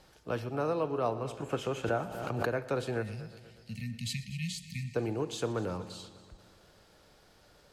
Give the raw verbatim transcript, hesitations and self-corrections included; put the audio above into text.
La jornada laboral dels professors serà, amb caràcter general, de trenta-set hores trenta minuts setmanals.